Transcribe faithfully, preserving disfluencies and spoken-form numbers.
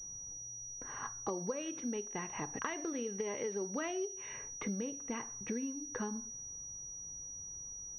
a way to make that happen. I believe there is a way to make that dream come